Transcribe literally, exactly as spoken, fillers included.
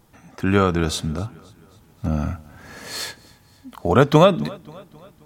들려드렸습니다. 네. 오랫동안